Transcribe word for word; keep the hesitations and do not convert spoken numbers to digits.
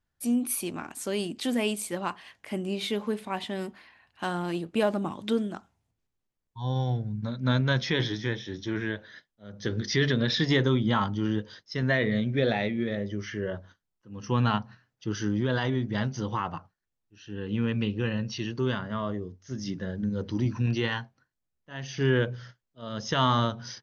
惊奇嘛，所以住在一起的话，肯定是会发生呃有必要的矛盾的。哦，那那那确实确实就是呃，整个其实整个世界都一样，就是现在人越来越就是怎么说呢，就是越来越原子化吧，就是因为每个人其实都想要有自己的那个独立空间，但是呃，像